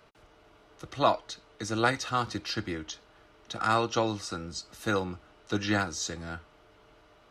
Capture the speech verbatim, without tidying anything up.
The plot is a light-hearted tribute to Al Jolson's film "The Jazz Singer".